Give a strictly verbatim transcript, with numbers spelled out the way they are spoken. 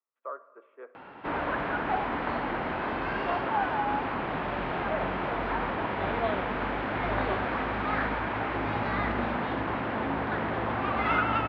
starts to shift.